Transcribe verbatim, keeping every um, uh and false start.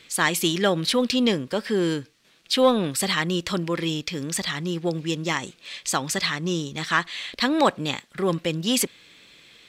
สายสีลมช่วงที่หนึ่งก็คือช่วงสถานีธนบุรีถึงสถานีวงเวียนใหญ่สองสถานีนะคะทั้งหมดเนี่ยรวมเป็นยี่สิบ